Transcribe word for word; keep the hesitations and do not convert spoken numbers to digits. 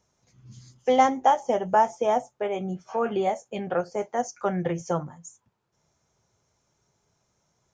Plantas herbáceas perennifolias en rosetas con rizomas.